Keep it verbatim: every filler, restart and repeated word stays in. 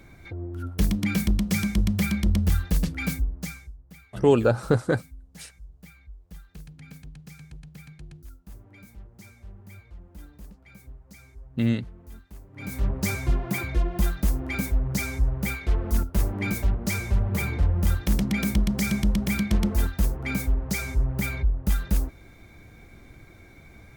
رول ده. امم